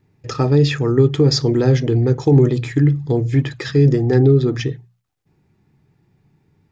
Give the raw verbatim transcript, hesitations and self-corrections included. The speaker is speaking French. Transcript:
Elle travaille sur l'auto-assemblage de macromolécules en vue de créer des nano-objets.